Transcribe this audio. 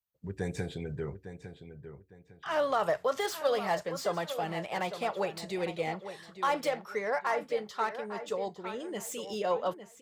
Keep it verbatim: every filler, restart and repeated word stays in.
with the intention to do. With the intention to do. With the intention. I love it. Well, this really has been so much fun, and, and I can't wait to do it again. I'm Deb Krier. I've been talking with Joel Green, the C E O of